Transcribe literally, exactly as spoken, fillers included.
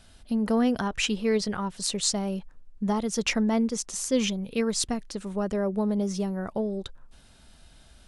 In going up, she hears an officer say, "That is a tremendous decision, irrespective of whether a woman is young or old."